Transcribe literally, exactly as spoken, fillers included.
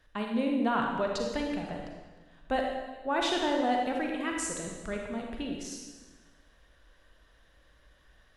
I knew not what to think of it. But why should I let every accident break my peace?